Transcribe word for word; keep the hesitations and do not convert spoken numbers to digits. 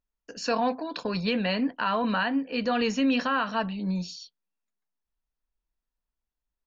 se rencontre au Yémen, à Oman et dans les Émirats arabes unis.